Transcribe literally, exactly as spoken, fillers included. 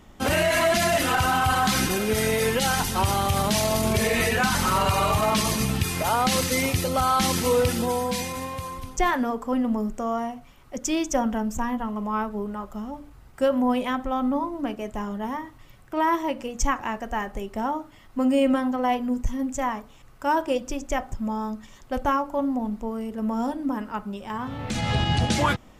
မငယ်ရအောင်ငယ်ရအောင်ကောင်းဒီကလာပွေမို့จ้าโนคุยนมือตัวอจีจอนทำซ้ายรองละมอกูนก็เกิดมวยอัปลอนน้องไม่แก่เต่าละกล้าให้กิชักอากาตาตีเขามึงเงมังกะไลนูท่านใจก็กิจิจับทมองแล้วเต้าก้นหมุนปุยละเมินมันอดหนีอ้า